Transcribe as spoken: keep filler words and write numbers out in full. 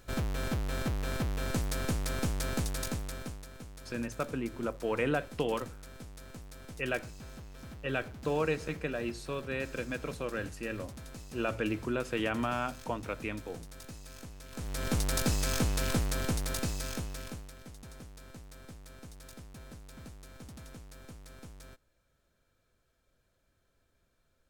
En esta película por el actor, el, el actor es el que la hizo de Tres metros sobre el cielo. La película se llama Contratiempo.